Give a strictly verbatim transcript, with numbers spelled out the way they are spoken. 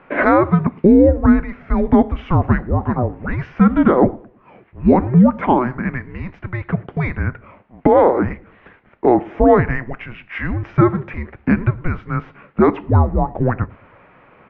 haven't already filled out the survey, we're going to resend it out one more time, and it needs to be completed by uh, Friday, which is June seventeenth, end of business. That's where we're going to